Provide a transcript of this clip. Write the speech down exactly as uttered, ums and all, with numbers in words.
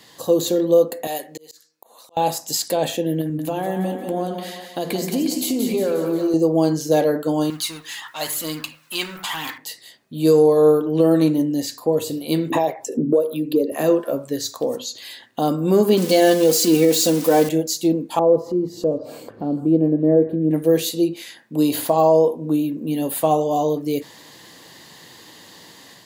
closer look at this class discussion and environment one, because uh, these two here are really the ones that are going to, I think, impact your learning in this course and impact what you get out of this course. Um, moving down, you'll see here some graduate student policies. So, um, being an American university, we follow we you know follow all of the